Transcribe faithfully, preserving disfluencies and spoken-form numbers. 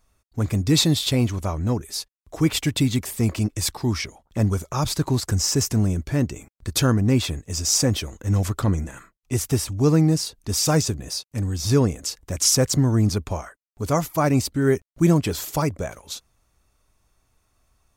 When conditions change without notice, quick strategic thinking is crucial, and with obstacles consistently impending, determination is essential in overcoming them. It's this willingness, decisiveness, and resilience that sets Marines apart. With our fighting spirit, we don't just fight battles.